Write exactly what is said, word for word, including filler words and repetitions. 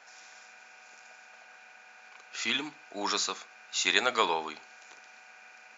фильм ужасов сиреноголовый